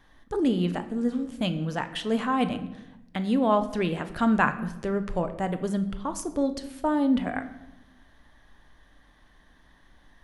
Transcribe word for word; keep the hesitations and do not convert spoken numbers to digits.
believe that the little thing was actually hiding, and you all three have come back with the report that it was impossible to find her.